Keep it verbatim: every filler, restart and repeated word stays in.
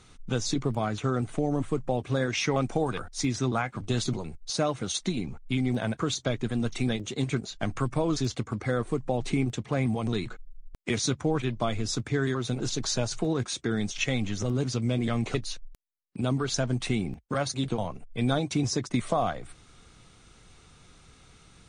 The supervisor and former football player Sean Porter sees the lack of discipline, self-esteem, union and perspective in the teenage interns and proposes to prepare a football team to play in one league. If supported by his superiors and a successful experience changes the lives of many young kids. Number seventeen. Rescue Dawn. In nineteen sixty-five,